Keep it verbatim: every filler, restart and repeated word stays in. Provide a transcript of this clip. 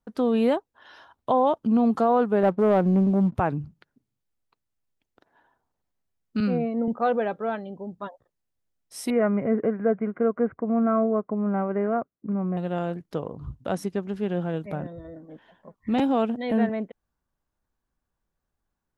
de tu vida o nunca volver a probar ningún pan. Mm, Eh, nunca volver a probar ningún pan. Sí, a mí el, el dátil creo que es como una uva, como una breva, no me agrada del todo. Así que prefiero dejar el Sí, no, pan. no, no, a mí tampoco. Mejor, No, y en- realmente